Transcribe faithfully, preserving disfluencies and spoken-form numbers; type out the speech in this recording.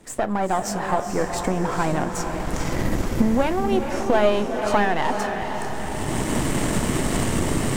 That might also help your extreme high notes. When we play clarinet,